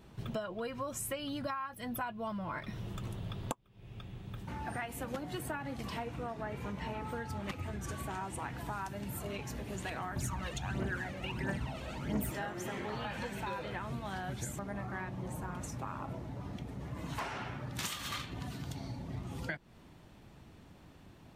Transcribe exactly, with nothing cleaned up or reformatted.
But we will see you guys inside Walmart. Okay, so we've decided to taper away from Pampers when it comes to size like five and six because they are so much older and bigger and stuff. So we've decided on Love's we're gonna grab the size five. Okay.